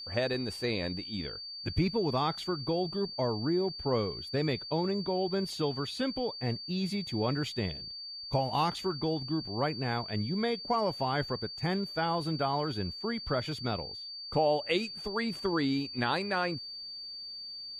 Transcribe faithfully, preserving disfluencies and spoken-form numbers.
head in the sand either. The people with Oxford Gold Group are real pros. They make owning gold and silver simple and easy to understand. Call Oxford Gold Group right now, and you may qualify for up to ten thousand dollars in free precious metals. Call eight three three, nine nine